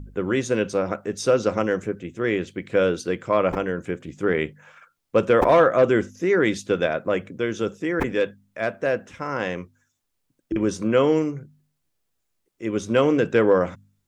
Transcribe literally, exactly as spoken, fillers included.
the reason it's a it says one hundred fifty-three is because they caught one hundred fifty-three. But there are other theories to that. Like there's a theory that at that time it was known it was known that there were